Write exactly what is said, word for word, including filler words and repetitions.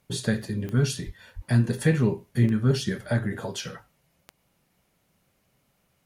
State University and the Federal University of Agriculture.